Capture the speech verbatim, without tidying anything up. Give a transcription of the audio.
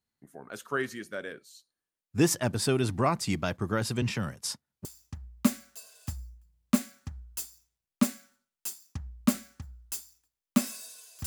for him, as crazy as that is. This episode is brought to you by Progressive Insurance.